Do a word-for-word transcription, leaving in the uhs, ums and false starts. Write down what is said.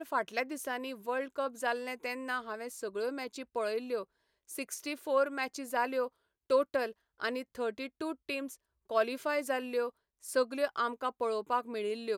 फाटल्या दिसांनी world cup जाल्लें तेन्ना हांवें सगळ्यो मॅची पळयल्यो सिक्स्टी फोर मॅची जाल्यो टोटल आनी थर्टी टू टिम्स कॉलिफाय जाल्यो सगल्यो आमकां पळोवपाक मेळिल्ल्यो.